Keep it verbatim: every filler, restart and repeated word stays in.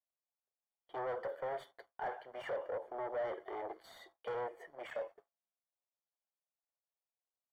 He was the first Archbishop of Mobile and its eighth bishop.